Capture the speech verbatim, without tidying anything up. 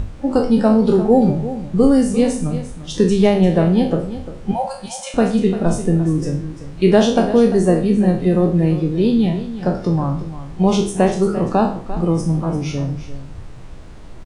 Ну, как никому другому, было известно, что деяния давнетов могут нести погибель простым людям, и даже такое безобидное природное явление, как туман, может стать в их руках грозным оружием.